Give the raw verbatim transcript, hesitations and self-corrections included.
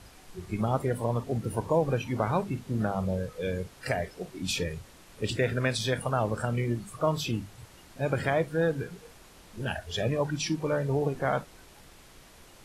de klimaatweer verandert om te voorkomen dat je überhaupt die toename uh, krijgt op de I C. Dat je tegen de mensen zegt van nou, we gaan nu vakantie, hè, begrijpen we, nou, we zijn nu ook iets soepeler in de horeca.